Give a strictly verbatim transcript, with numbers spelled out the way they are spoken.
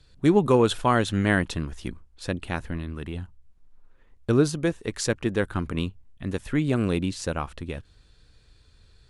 "We will go as far as Meryton with you," said Catherine and Lydia. Elizabeth accepted their company, and the three young ladies set off together.